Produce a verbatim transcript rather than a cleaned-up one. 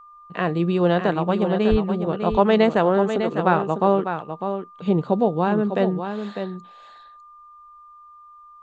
อ่านรีวิวนะแต่เราก็ยังไม่ได้ดูอะเราก็ไม่แน่ใจว่ามันสนุกหรือเปล่าเราก็เห็นเขาบอกว่ามันเป็น